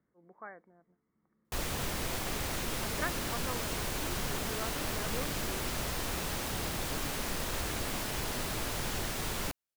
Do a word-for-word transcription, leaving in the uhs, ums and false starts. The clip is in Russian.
Бухает, наверное. Здравствуйте, пожалуйста.